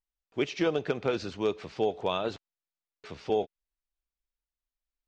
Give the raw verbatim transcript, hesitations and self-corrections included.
Which German composers work for four choirs? For four